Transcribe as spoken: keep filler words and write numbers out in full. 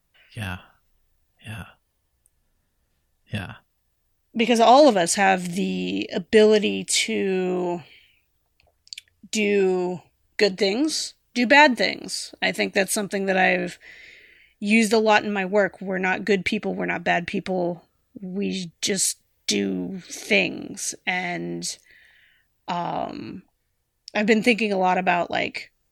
Yeah. Yeah. Yeah. Because all of us have the ability to do good things, do bad things. I think that's something that I've used a lot in my work. We're not good people. We're not bad people. We just do things. And um, I've been thinking a lot about, like,